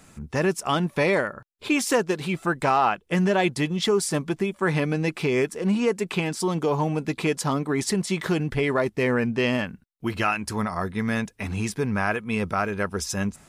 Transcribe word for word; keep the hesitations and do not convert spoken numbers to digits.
that it's unfair. He said that he forgot and that I didn't show sympathy for him and the kids and he had to cancel and go home with the kids hungry since he couldn't pay right there and then. We got into an argument and he's been mad at me about it ever since.